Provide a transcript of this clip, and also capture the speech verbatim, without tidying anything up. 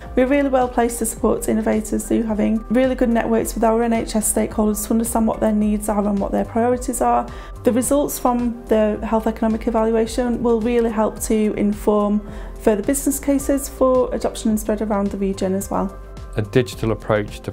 We're really well placed to support innovators through having really good networks with our N H S stakeholders to understand what their needs are and what their priorities are. The results from the health economic evaluation will really help to inform further business cases for adoption and spread around the region as well. A digital approach to